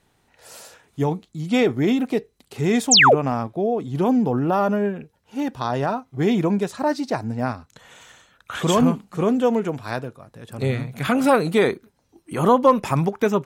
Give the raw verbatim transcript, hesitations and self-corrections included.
이게 왜 이렇게 계속 일어나고 이런 논란을 해봐야 왜 이런 게 사라지지 않느냐. 그렇죠. 그런 그런 점을 좀 봐야 될 것 같아요. 저는. 네, 항상 이게 여러 번 반복돼서